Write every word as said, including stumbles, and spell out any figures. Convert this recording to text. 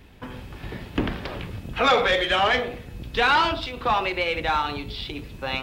Hello, baby darling. Don't you call me baby darling, you cheap thing.